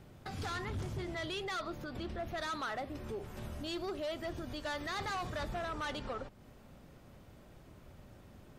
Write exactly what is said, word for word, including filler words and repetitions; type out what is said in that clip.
Channel ಹೆಸರಿನಲ್ಲಿ ನಾವು ಸುದ್ದಿ ಪ್ರಸಾರ ಮಾಡಬೇಕು. ನೀವು ಹೇಳಿದ ಸುದ್ದಿಗಳನ್ನ ನಾವು ಪ್ರಸಾರ ಮಾಡಿಕೊಡು